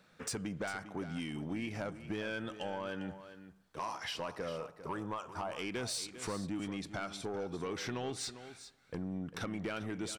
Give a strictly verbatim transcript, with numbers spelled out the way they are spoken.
to be back with you. We have been on, gosh, like a three-month hiatus from doing these pastoral devotionals, and coming down here this